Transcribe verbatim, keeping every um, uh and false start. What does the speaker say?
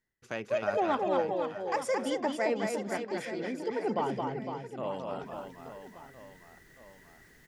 Verify ka Kaya nga po, as a data privacy practitioner, hindi ka ba nabother? Oo.